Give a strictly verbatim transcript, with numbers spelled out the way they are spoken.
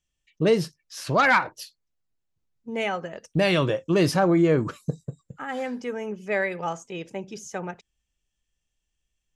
Liz Swaggart. Nailed it. Nailed it. Liz, how are you? I am doing very well, Steve. Thank you so much.